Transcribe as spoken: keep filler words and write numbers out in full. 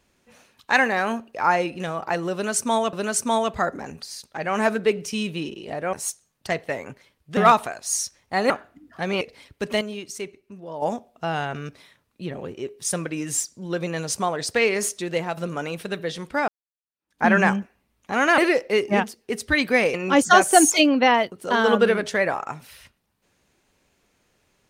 I don't know. I, you know, I live in a small, in a small apartment. I don't have a big T V. I don't type thing. The office. And it, I mean, but then you say, well, um, you know, if somebody's living in a smaller space, do they have the money for the Vision Pro? I don't mm-hmm. know. I don't know. It, it, yeah. it's, it's pretty great. And I saw something that it's a little um, bit of a trade-off.